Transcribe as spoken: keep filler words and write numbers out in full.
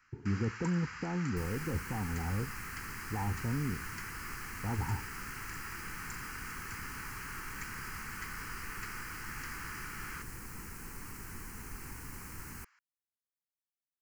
一个蹬三轮的上来拉生意，老板，